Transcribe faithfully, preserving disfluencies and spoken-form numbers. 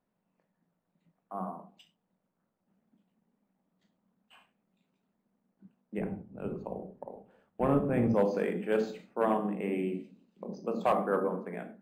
Uh, yeah, that is all. One of the things I'll say, just from a, let's, let's talk bare bones again.